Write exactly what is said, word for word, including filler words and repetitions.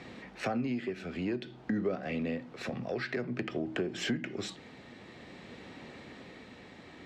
Fanny referiert über eine vom Aussterben bedrohte Südost-